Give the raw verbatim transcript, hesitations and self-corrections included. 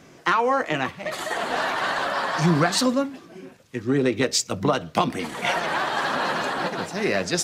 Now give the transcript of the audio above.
Hour and a half. You wrestle them? It really gets the blood pumping. I gotta tell you, I just